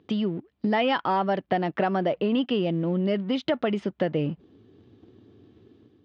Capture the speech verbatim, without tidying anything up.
ಆವೃತ್ತಿಯು ಲಯ ಆವರ್ತನ ಕ್ರಮದ ಎಣಿಕೆಯನ್ನು ನಿರ್ದಿಷ್ಟಪಡಿಸುತ್ತದೆ.